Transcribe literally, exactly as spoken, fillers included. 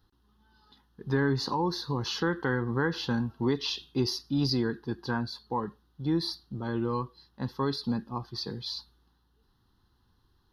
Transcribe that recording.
There is also a shorter version which is easier to transport, used by law enforcement officers.